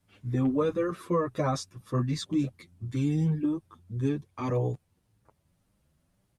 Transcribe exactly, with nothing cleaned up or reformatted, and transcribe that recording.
The weather forecast for this week didn't look good at all.